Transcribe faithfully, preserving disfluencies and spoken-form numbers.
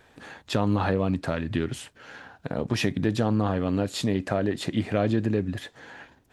canlı hayvan ithal ediyoruz. E, bu şekilde canlı hayvanlar Çin'e ithal, şey, ihraç edilebilir.